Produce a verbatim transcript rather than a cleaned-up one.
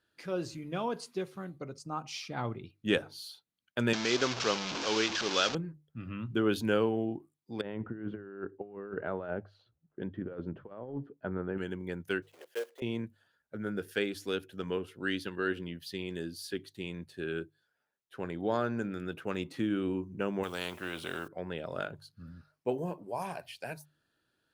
Because you know it's different, but it's not shouty. Yes. And they made them from oh eight to eleven. Mm-hmm. There was no Land Cruiser or L X in two thousand twelve. And then they made them again thirteen to fifteen. And then the facelift to the most recent version you've seen is sixteen to twenty-one. And then the twenty-two, no more Land Cruiser, only L X. Mm-hmm. But what watch? That's